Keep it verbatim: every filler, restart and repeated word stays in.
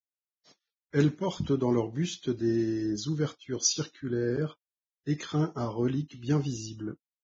Elles portent dans leur buste des ouvertures circulaires, écrins à reliques bien visibles.